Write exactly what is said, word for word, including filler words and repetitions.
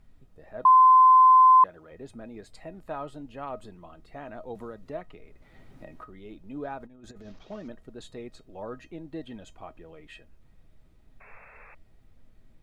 The head generate as many as ten thousand jobs in Montana over a decade and create new avenues of employment for the state's large indigenous population.